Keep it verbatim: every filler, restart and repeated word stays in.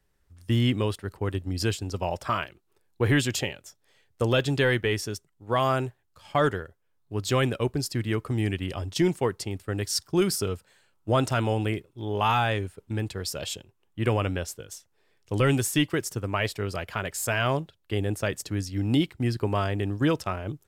the most recorded musicians of all time. Well, here's your chance. The legendary bassist Ron Carter will join the Open Studio community on June fourteenth for an exclusive, one-time only live mentor session. You don't want to miss this. To learn the secrets to the maestro's iconic sound, gain insights to his unique musical mind in real time,